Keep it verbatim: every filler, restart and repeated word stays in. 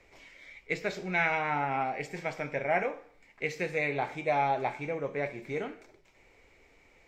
Esta es una, este es bastante raro. Este es de la gira, la gira europea que hicieron.